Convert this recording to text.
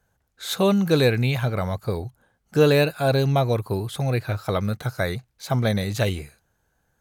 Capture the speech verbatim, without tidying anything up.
सोन गोलेरनि हाग्रामाखौ गोलेर आरो मागरखौ संरैखा खालामनो थाखाय सामलायनाय जायो।